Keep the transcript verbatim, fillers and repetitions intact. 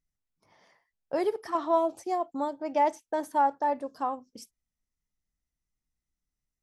Öyle bir kahvaltı yapmak ve gerçekten saatlerce o kahv işte